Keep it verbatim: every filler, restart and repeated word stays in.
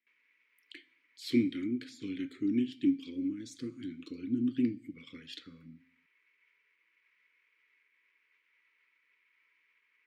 Zum Dank soll der König dem Braumeister einen goldenen Ring überreicht haben.